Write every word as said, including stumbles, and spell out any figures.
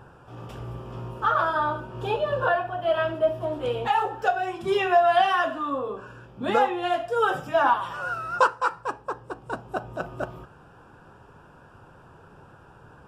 Ah, quem agora poderá me defender? É o tamanho, meu marido! Vem, é Tusca!